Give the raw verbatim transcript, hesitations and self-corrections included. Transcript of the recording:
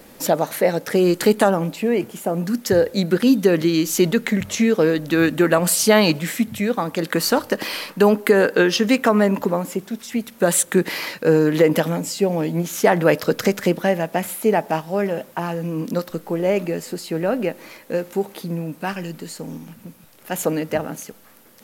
savoir-faire très, très talentueux et qui sans doute hybride les, ces deux cultures de, de l'ancien et du futur en quelque sorte. Donc euh, je vais quand même commencer tout de suite parce que euh, l'intervention initiale doit être très très brève, à passer la parole à notre collègue sociologue euh, pour qu'il nous parle de son, fasse son intervention.